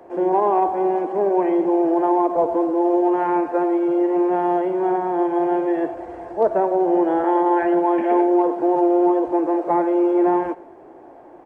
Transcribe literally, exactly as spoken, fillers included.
صراط توعدون وتصدون عن سبيل الله ما آمن به وتبغونها عوجا واذكروا إذ كنتم قليلا